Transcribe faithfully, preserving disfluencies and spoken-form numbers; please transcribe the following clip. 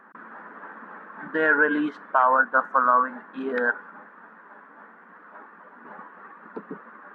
They released Power the following year.